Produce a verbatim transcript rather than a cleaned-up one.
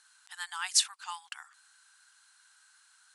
and the nights were colder.